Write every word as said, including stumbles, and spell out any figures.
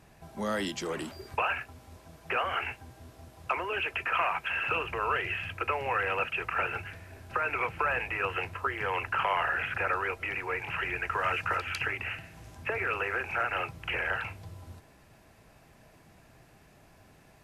Where are you, Jordy? What? Gone. I'm allergic to cops. So's Maurice. But don't worry, I left you a present. Friend of a friend deals in pre-owned cars. Got a real beauty waiting for you in the garage across the street. Take it or leave it. I don't care.